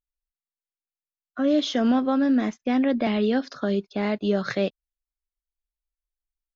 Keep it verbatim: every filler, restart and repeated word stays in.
آیا شما وام مسکن را دریافت خواهید کرد یا خیر؟